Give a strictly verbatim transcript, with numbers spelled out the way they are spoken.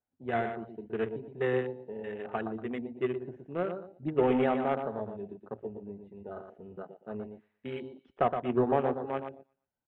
yerde işte grafikle e, halledemedikleri kısmı biz oynayanlar tamamlıyorduk kafamızın içinde aslında. Hani bir kitap, bir roman okumak